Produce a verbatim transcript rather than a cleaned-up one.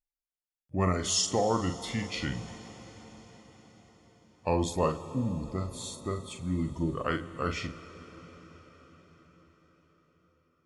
When I started teaching, I was like, ooh, that's that's really good. I, I should